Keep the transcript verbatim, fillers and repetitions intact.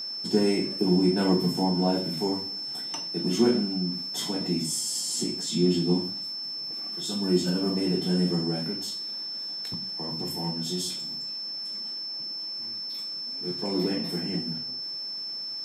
Today, we've never performed live before. It was written twenty-six years ago. For some reason, I never made it to any of our records or performances. We're probably waiting for him.